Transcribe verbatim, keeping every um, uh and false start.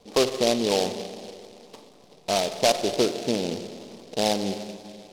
First Samuel uh, chapter thirteen, and